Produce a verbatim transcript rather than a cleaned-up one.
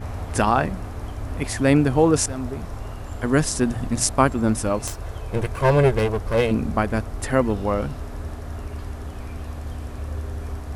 Die? Exclaimed the whole assembly, arrested in spite of themselves in the comedy they were playing by that terrible word.